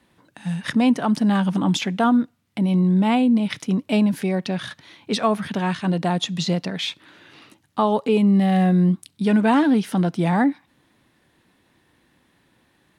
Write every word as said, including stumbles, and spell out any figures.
uh, gemeenteambtenaren van Amsterdam en in mei negentien eenenveertig is overgedragen aan de Duitse bezetters. Al in um, januari van dat jaar